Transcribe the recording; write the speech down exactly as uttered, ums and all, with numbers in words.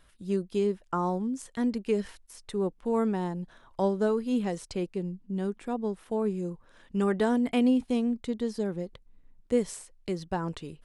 you give alms and gifts to a poor man, although he has taken no trouble for you, nor done anything to deserve it. This is bounty.